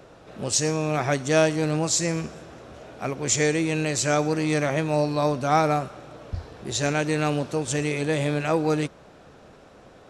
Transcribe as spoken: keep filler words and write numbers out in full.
مسلم بن الحجاج بن مسلم القشيري النيسابوري رحمه الله تعالى بسندنا متصل إليه من أول